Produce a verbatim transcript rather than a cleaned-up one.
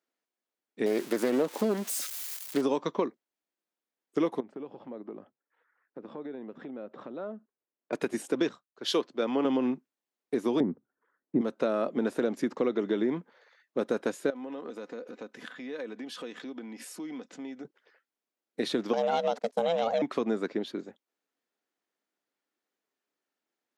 וזה לא קונץ לזרוק הכל. זה לא קונץ, זה לא חוכמה גדולה. אתה יכול להגיד, אני מתחיל מההתחלה, אתה תסתבך קשות בהמון המון אזורים, אם אתה מנסה להמציא את כל הגלגלים, ואתה תעשה המון, אז אתה, אתה תחיה, הילדים שלך יחיו בניסוי מתמיד של דברים, אין כבר נזקים של זה.